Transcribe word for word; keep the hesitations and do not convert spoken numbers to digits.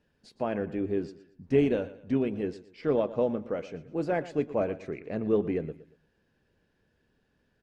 Spiner do his Data doing his Sherlock Holmes impression was actually quite a treat, and will be in the